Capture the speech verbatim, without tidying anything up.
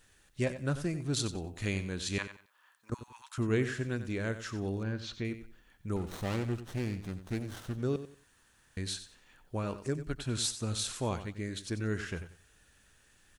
Yet nothing visible came as yet, no alteration in the actual landscape, no sign of change in things familiar, while impetus thus fought against inertia.